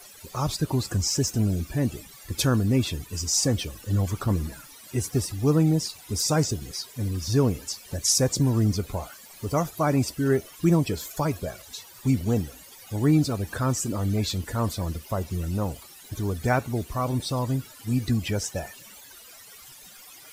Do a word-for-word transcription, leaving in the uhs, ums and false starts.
With obstacles consistently impending, determination is essential in overcoming them. It's this willingness, decisiveness, and resilience that sets Marines apart. With our fighting spirit, we don't just fight battles, we win them. Marines are the constant our nation counts on to fight the unknown. And through adaptable problem solving, we do just that.